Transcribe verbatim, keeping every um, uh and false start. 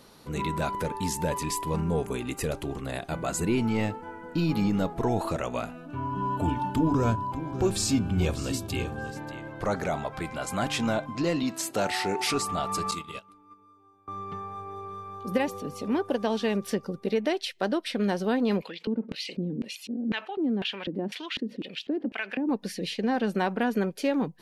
Редактор издательства «Новое литературное обозрение» Ирина Прохорова. Культура повседневности. Программа предназначена для лиц старше шестнадцати лет. Здравствуйте. Мы продолжаем цикл передач под общим названием «Культура повседневности». Напомню нашим радиослушателям, что эта программа посвящена разнообразным темам,